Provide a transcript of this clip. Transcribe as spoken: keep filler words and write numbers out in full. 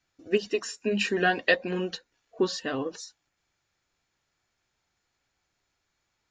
wichtigsten Schülern Edmund Husserls.